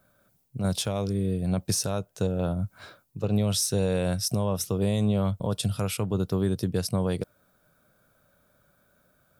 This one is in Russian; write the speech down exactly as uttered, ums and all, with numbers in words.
начали написать, вернешься снова в Словению. Очень хорошо будет увидеть тебя снова играть.